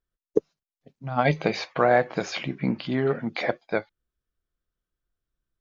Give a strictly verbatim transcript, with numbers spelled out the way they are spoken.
At night they spread their sleeping gear and kept their